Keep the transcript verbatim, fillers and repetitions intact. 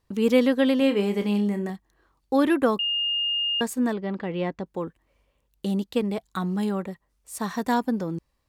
വിരലുകളിലെ വേദനയിൽ നിന്ന് ഒരു ഡോക്ടർക്കും ആശ്വാസം നൽകാൻ കഴിയാത്തപ്പോൾ എനിക്ക് എൻറെ അമ്മയോട് സഹതാപം തോന്നി.